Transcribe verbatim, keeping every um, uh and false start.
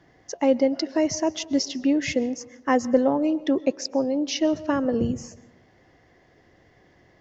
To identify such distributions as belonging to exponential families.